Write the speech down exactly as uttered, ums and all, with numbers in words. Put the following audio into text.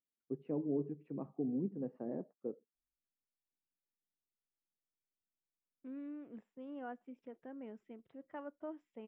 Ou tinha algum outro que te marcou muito nessa época? Hum, sim, eu assistia também. Eu sempre ficava torcendo